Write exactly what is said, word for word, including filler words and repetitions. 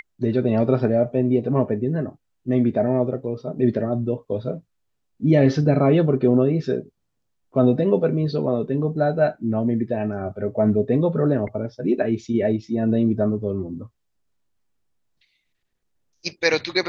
De hecho, tenía otra tarea pendiente. Bueno, pendiente no. Me invitaron a otra cosa, me invitaron a dos cosas. Y a veces da rabia porque uno dice, cuando tengo permiso, cuando tengo plata, no me invitan a nada. Pero cuando tengo problemas para salir, ahí sí, ahí sí anda invitando a todo el mundo. Y pero tú qué